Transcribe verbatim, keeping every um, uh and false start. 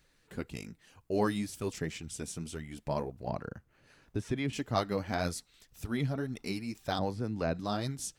cooking or use filtration systems or use bottled water. The city of Chicago has three hundred eighty thousand lead lines